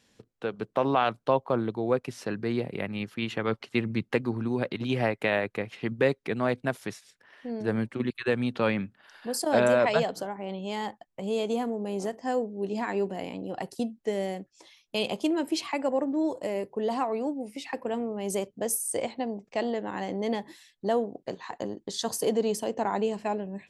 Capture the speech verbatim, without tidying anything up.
بت- بتطلع الطاقة اللي جواك السلبية. يعني في شباب كتير بيتجهوا لوها ليها ك... كشباك ان هو يتنفس، زي ما بتقولي كده، مي تايم. بص، هو دي آه بس. حقيقة بصراحة. يعني هي هي ليها مميزاتها وليها عيوبها يعني. وأكيد يعني أكيد ما فيش حاجة برضو آه، كلها عيوب ومفيش حاجة كلها مميزات. بس إحنا بنتكلم على إننا لو الح- الشخص قدر يسيطر عليها فعلا